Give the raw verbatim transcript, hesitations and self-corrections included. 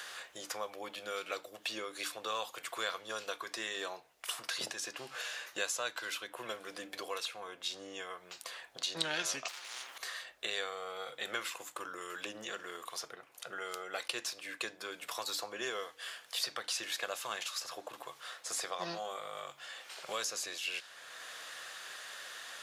il tombe amoureux d'une, de la groupie euh, Gryffondor, que du coup Hermione d'à côté est en full tristesse et tout. Il y a ça que je serais cool, même le début de relation euh, Ginny, euh, Ginny ouais, euh, c'est... Et, euh, et même je trouve que le, le comment ça s'appelle le, la quête du, quête de, du prince de Sang-Mêlé, euh, tu sais pas qui c'est jusqu'à la fin, et je trouve ça trop cool quoi. Ça c'est vraiment... Mm. Euh, ouais, ça c'est... Je...